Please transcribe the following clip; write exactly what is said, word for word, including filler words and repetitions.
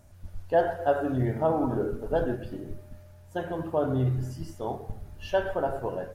quatre avenue Raoul Vadepied, cinquante-trois mille six cents Châtres-la-Forêt